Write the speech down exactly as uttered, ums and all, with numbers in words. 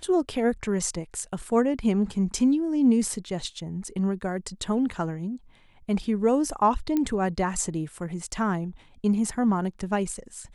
Visual characteristics afforded him continually new suggestions in regard to tone coloring, and he rose often to audacity for his time in his harmonic devices.